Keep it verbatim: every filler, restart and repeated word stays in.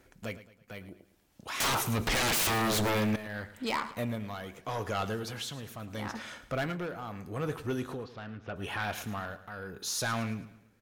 like like half of a pair of shoes were in there. Yeah. And then like, oh god, there was there were so many fun things. Yeah. But I remember um, one of the really cool assignments that we had from our, our sound